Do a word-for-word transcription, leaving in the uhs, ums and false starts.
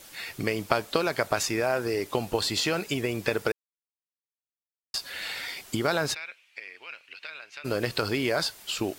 Me impactó la capacidad de composición y de interpretación. Y va a lanzar, eh, bueno, lo están lanzando en estos días, su